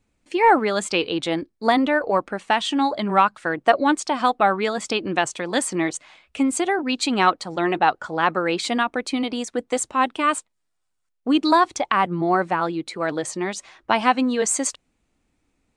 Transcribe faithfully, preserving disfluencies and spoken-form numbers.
If you're a real estate agent, lender, or professional in Rockford that wants to help our real estate investor listeners, consider reaching out to learn about collaboration opportunities with this podcast. We'd love to add more value to our listeners by having you assist